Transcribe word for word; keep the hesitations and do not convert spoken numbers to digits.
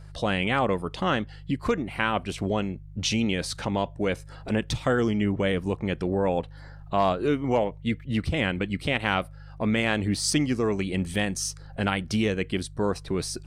playing out over time, you couldn't have just one genius come up with an entirely new way of looking at the world. Uh, well, you you can, but you can't have a man who singularly invents an idea that gives birth to a,